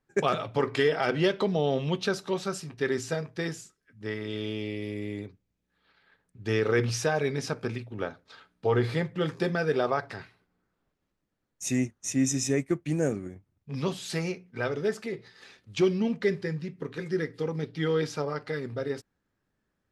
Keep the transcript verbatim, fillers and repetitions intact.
Pa- Porque había como muchas cosas interesantes de, de revisar en esa película. Por ejemplo, el tema de la vaca. Sí, sí, sí, sí. ¿Qué opinas, güey? No sé, la verdad es que yo nunca entendí por qué el director metió esa vaca en varias.